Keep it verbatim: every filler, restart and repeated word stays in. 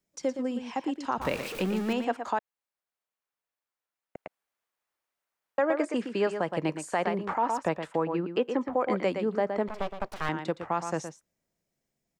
relatively heavy topic, and you may have caught surrogacy feels like an exciting prospect for you. It's important that you let them take the time to process